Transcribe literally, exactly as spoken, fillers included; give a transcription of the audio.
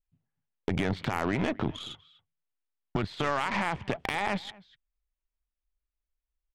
against Tyre Nichols. But, sir, I have to ask